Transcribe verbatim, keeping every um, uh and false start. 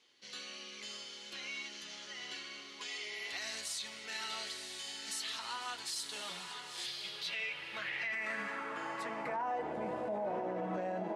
As you melt this heart of stone, you take my hand to guide me home.